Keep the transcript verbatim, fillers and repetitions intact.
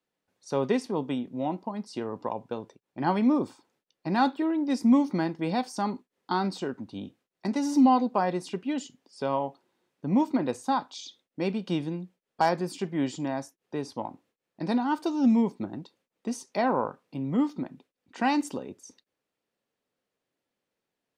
So this will be one point zero probability. And now we move. And now during this movement we have some uncertainty. And this is modeled by a distribution. So the movement as such may be given by a distribution as this one. And then after the movement, this error in movement translates